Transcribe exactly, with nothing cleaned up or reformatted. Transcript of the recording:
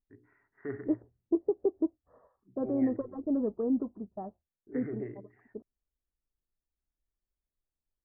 Sí. Ya teniendo en cuenta que no se pueden duplicar. duplicar.